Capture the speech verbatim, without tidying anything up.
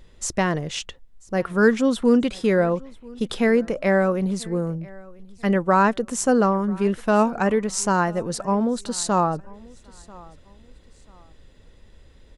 Spanish. Like Virgil's wounded hero, he carried the arrow in his wound, and arrived at the salon, Villefort uttered a sigh that was almost a sob.